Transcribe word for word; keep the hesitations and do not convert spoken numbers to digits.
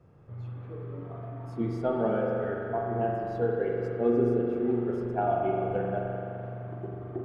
So we summarize, their comprehensive survey discloses the true versatility of their method.